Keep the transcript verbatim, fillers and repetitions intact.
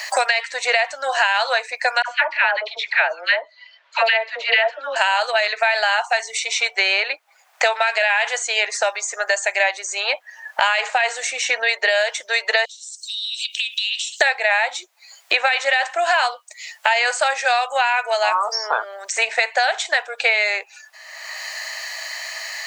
Conecto direto no ralo, aí fica na sacada aqui de casa, né? Conecto direto no ralo, aí ele vai lá, faz o xixi dele. Tem uma grade, assim, ele sobe em cima dessa gradezinha. Aí faz o xixi no hidrante, do hidrante da grade e vai direto pro ralo. Aí eu só jogo água lá Nossa. com desinfetante, né? Porque